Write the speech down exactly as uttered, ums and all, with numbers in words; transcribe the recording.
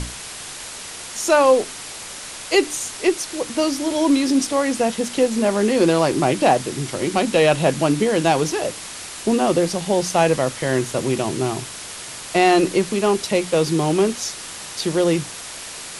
So it's it's those little amusing stories that his kids never knew. And they're like, my dad didn't drink. My dad had one beer and that was it. Well, no, there's a whole side of our parents that we don't know. And if we don't take those moments to really